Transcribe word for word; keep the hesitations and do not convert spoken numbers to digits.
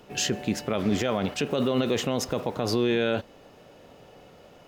szybkich, sprawnych działań. Przykład Dolnego Śląska pokazuje